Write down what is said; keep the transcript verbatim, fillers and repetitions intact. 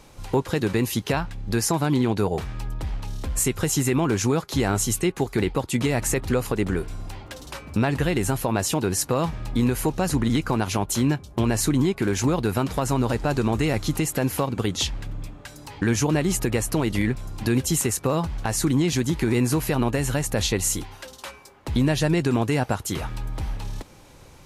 Auprès de Benfica, de cent vingt millions d'euros. C'est précisément le joueur qui a insisté pour que les Portugais acceptent l'offre des Bleus. Malgré les informations de Le Sport, il ne faut pas oublier qu'en Argentine, on a souligné que le joueur de vingt-trois ans n'aurait pas demandé à quitter Stamford Bridge. Le journaliste Gaston Edul, de Notice Sport, a souligné jeudi que Enzo Fernandez reste à Chelsea. Il n'a jamais demandé à partir.